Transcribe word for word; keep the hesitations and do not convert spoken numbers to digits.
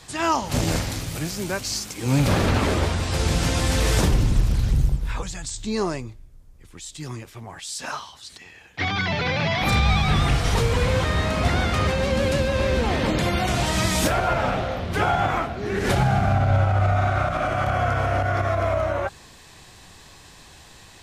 Sell! But isn't that stealing? How is that stealing if we're stealing it from ourselves, dude?